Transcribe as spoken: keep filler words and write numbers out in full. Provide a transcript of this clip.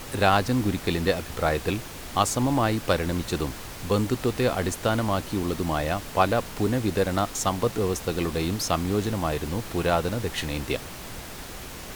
രാജൻ ഗുരുക്കലിന്റെ അഭിപ്രായത്തിൽ അസമമായി പരിണമിച്ചതും ബന്ധുത്വത്തെ അടിസ്ഥാനമാക്കിയുള്ളതുമായ പല പുനഃവിതരണ സമ്പദ്വ്യവസ്ഥകളുടെയും സംയോജനമായിരുന്നു പുരാതന ദക്ഷിണേന്ത്യ.